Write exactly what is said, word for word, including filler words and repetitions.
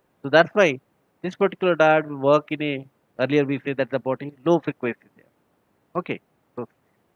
So that's why this particular diode will work in a, earlier we say that's about a low frequency there. Okay. So